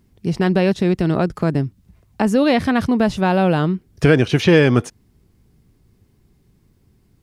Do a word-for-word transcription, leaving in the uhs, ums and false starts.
ישנן בעיות שהיו איתנו עוד קודם. אז אורי, איך אנחנו בהשוואה לעולם? תראה, אני חושב שמצ...